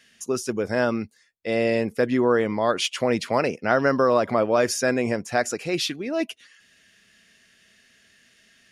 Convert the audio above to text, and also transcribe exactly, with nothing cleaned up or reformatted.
listed with him in February and March twenty twenty. And I remember like my wife sending him texts like, hey, should we like